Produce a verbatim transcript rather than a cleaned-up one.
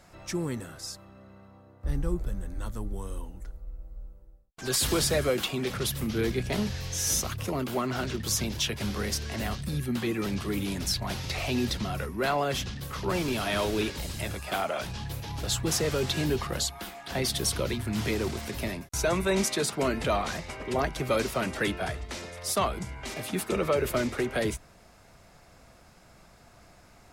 Join us and open another world. The Swiss Avo Tender Crisp from Burger King, succulent one hundred percent chicken breast and our even better ingredients like tangy tomato relish, creamy aioli and avocado. The Swiss Avo Tender Crisp, taste just got even better with the King. Some things just won't die, like your Vodafone prepaid. So, if you've got a Vodafone prepaid